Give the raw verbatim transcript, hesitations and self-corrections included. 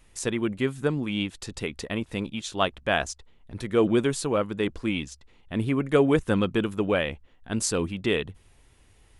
said he would give them leave to take to anything each liked best, and to go whithersoever they pleased, and he would go with them a bit of the way, and so he did.